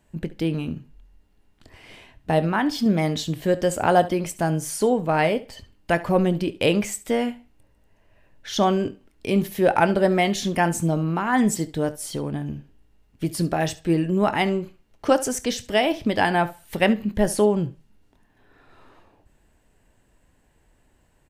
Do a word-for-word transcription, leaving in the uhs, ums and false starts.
bedingen. Bei manchen Menschen führt das allerdings dann so weit, da kommen die Ängste schon in für andere Menschen ganz normalen Situationen, wie zum Beispiel nur ein kurzes Gespräch mit einer fremden Person.